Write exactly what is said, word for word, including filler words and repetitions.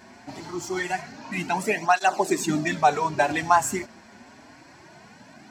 Incluso era, necesitamos tener más la posesión del balón, darle más